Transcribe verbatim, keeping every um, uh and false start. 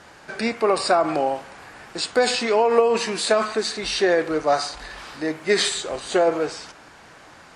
The people of Samoa, especially all those who selflessly shared with us their gifts of service